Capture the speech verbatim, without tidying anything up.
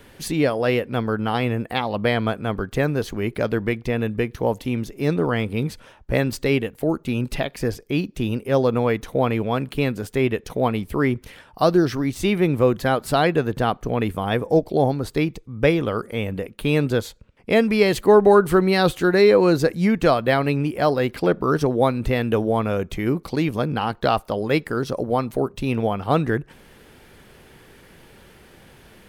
C L A at number nine and Alabama at number ten this week. Other Big Ten and Big twelve teams in the rankings: Penn State at fourteen, Texas eighteen, Illinois twenty-one, Kansas State at twenty-three. Others receiving votes outside of the top twenty-five: Oklahoma State, Baylor, and Kansas. N B A scoreboard from yesterday, it was Utah downing the L A Clippers one ten to one oh two. Cleveland knocked off the Lakers one fourteen to one hundred.